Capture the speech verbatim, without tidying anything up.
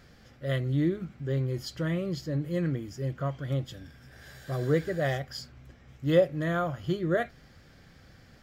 and you, being estranged and enemies in comprehension by wicked acts, yet now he rec